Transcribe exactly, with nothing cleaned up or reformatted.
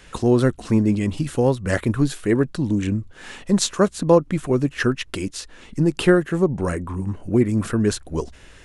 Clothes are cleaned again. He falls back into his favorite delusion and struts about before the church gates in the character of a bridegroom waiting for Miss Gwilt.